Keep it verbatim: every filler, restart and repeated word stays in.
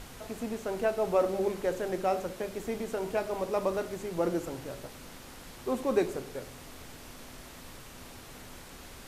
किसी भी संख्या का वर्गमूल कैसे निकाल सकते हैं, किसी भी संख्या का मतलब अगर किसी वर्ग संख्या का, तो उसको देख सकते हैं।